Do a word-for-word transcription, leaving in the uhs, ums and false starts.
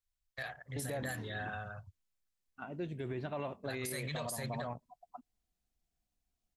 Ya, desa Idan. Idan ya. Nah, itu juga biasa kalau Nah, lagi saya gidok, saya gidok. tongkrong-tongkrong.